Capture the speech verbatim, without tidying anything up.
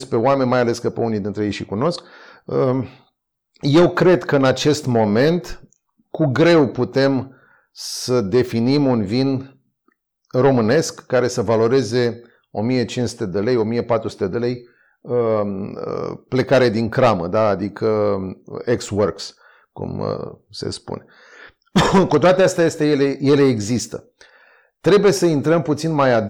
pe oameni, mai ales că pe unii dintre ei și cunosc. Eu cred că în acest moment cu greu putem să definim un vin românesc care să valoreze o mie cinci sute de lei, o mie patru sute de lei plecare din cramă, da? Adică ex-works, cum se spune. Cu toate astea, este, ele, ele există. Trebuie să intrăm puțin mai